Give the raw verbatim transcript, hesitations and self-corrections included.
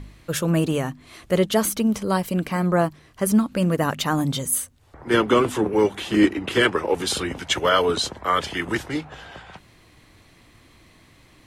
social media that adjusting to life in Canberra has not been without challenges. Now I'm going for a walk here in Canberra. Obviously the chihuahuas aren't here with me.